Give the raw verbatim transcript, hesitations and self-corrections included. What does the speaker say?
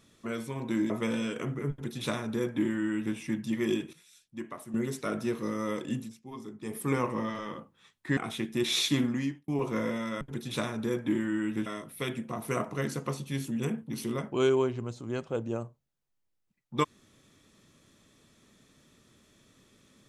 maison de, avait un, un petit jardin de, je, je dirais, de parfumerie, c'est-à-dire euh, il dispose des fleurs euh, que acheté chez lui pour euh, un petit jardin de, de faire du parfum après. Je ne sais pas si tu te souviens de cela. Oui, oui, je me souviens très bien. Donc,